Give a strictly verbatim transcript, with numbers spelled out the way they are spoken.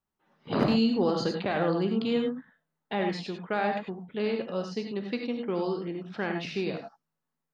He was a Carolingian aristocrat who played a significant role in Francia.